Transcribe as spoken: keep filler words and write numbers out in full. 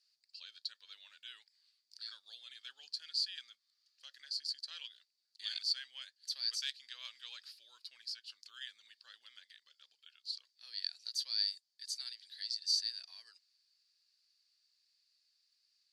play the tempo they want to do, they're yeah. going to roll any. They rolled Tennessee in the fucking S E C title game. Yeah. In the same way. That's why but they can go out and go like four of twenty-six from three, and then we probably win that game by double digits. So. Oh, yeah. That's why it's not even crazy to say that Auburn